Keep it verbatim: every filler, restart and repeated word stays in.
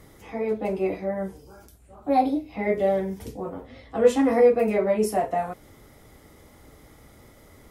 hurry up and get her ready. Hair done. Well, no. I'm just trying to hurry up and get ready so that that way